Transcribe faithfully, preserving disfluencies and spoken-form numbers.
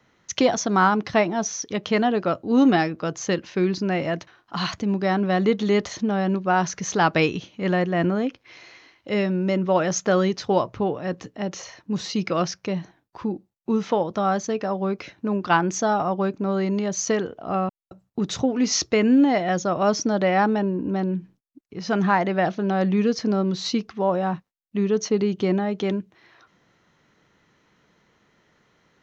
sker så meget omkring os. Jeg kender det godt, udmærket godt selv, følelsen af, at ah, det må gerne være lidt let, når jeg nu bare skal slappe af, eller et eller andet, ikke? Øh, men hvor jeg stadig tror på, at, at musik også skal kunne udfordre os, ikke? Og rykke nogle grænser, og rykke noget ind i os selv, og utrolig spændende, altså også når det er, man, man, sådan har jeg det i hvert fald, når jeg lytter til noget musik, hvor jeg lytter til det igen og igen.